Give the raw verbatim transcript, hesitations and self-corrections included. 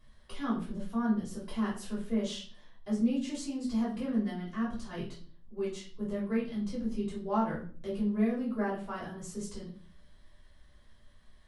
account for the fondness of cats for fish, as nature seems to have given them an appetite, which, with their great antipathy to water, they can rarely gratify unassisted.